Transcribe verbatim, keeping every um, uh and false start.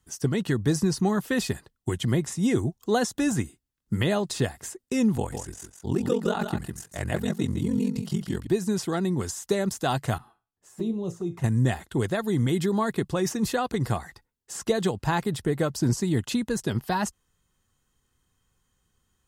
is to make your business more efficient, which makes you less busy. Mail checks, invoices, legal, legal documents, documents, and everything you need to keep your business running with Stamps dot com. Seamlessly connect with every major marketplace and shopping cart. Schedule package pickups and see your cheapest and fast